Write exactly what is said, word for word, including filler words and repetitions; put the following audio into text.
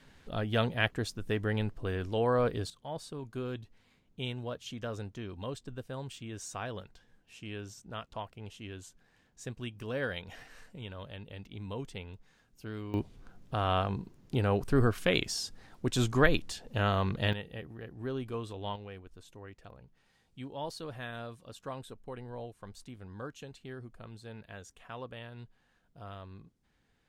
A young actress that they bring in to play Laura is also good in what she doesn't do. Most of the film, she is silent. She is not talking. She is simply glaring, you know, and, and emoting through, um, you know, through her face, which is great. Um, and it, it, it really goes a long way with the storytelling. You also have a strong supporting role from Stephen Merchant here, who comes in as Caliban. Um,